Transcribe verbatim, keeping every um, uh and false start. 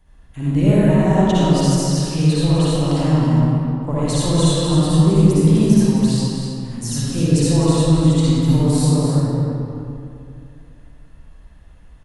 And there at that justice Sir Kay's horse fell down, for his horse was not so big as the king's horse, and Sir Kay's horse wounded him full sore.